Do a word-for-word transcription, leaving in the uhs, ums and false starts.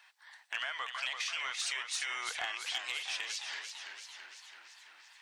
Remember, connection with C O two and pH is